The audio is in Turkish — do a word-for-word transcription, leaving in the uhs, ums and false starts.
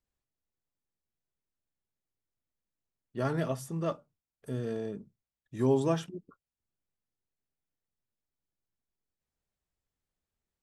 Yani aslında e, yozlaşma